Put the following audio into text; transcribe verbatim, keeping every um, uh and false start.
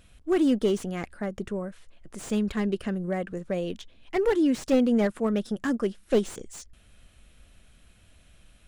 "What are you gazing at?" cried the dwarf, at the same time becoming red with rage. "And what are you standing there for, making ugly faces?"